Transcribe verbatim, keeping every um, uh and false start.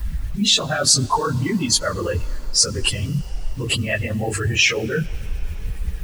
"We shall have some court beauties, Beverly," said the king, looking at him over his shoulder.